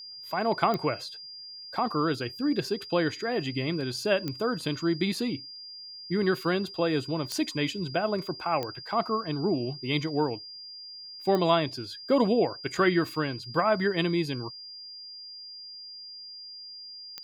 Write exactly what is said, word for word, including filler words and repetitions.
Final Conquest. Conqueror is a three to six player strategy game that is set in third century B C. You and your friends play as one of six nations battling for power to conquer and rule the ancient world. Form alliances, go to war, betray your friends, bribe your enemies, and